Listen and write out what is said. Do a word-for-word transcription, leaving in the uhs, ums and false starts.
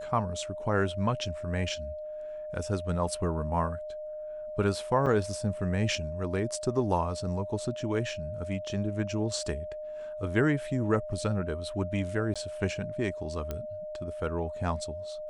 commerce requires much information, as has been elsewhere remarked. But as far as this information relates to the laws and local situation of each individual state, a very few representatives would be very sufficient vehicles of it to the federal councils.